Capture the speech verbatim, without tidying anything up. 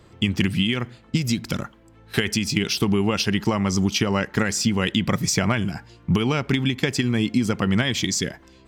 интервьюер и диктор. Хотите, чтобы ваша реклама звучала красиво и профессионально, была привлекательной и запоминающейся?